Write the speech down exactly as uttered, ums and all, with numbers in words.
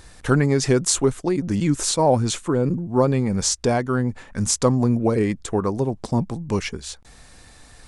Turning his head swiftly, the youth saw his friend running in a staggering and stumbling way toward a little clump of bushes.